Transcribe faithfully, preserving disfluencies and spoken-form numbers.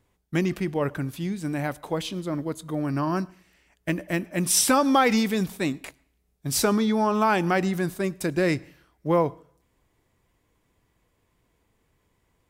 Many people are confused and they have questions on what's going on. And, and, and some might even think, and some of you online might even think today, well,